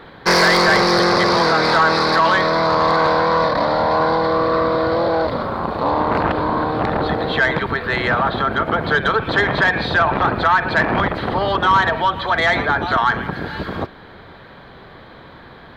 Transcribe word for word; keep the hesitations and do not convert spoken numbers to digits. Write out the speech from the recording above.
But another two tenths off that time, ten point four nine at one twenty-eight that time.